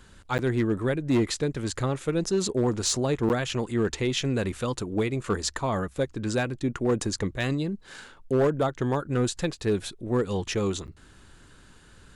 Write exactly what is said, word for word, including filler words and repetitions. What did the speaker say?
Either he regretted the extent of his confidences, or the slight irrational irritation that he felt at waiting for his car affected his attitude towards his companion, or Doctor Martineau's tentatives were ill-chosen.